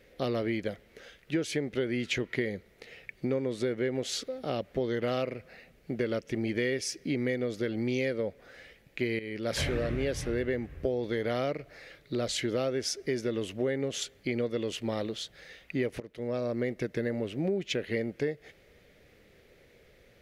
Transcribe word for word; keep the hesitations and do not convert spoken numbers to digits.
a la vida. Yo siempre he dicho que no nos debemos apoderar de la timidez y menos del miedo, que la ciudadanía se debe empoderar. Las ciudades es de los buenos y no de los malos, y afortunadamente tenemos mucha gente